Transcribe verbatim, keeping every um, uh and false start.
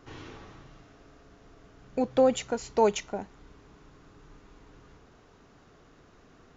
у точка с точка